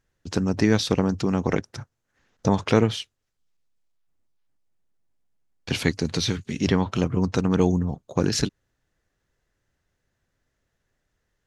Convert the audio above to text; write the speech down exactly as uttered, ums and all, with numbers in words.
Alternativa, solamente una correcta. ¿Estamos claros? Perfecto, entonces iremos con la pregunta número uno. ¿Cuál es el